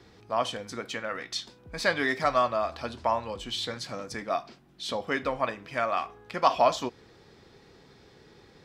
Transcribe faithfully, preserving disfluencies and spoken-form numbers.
然后选这个 Generate。那现在就可以看到呢，它是帮助我去生成了这个手绘动画的影片了。可以把滑鼠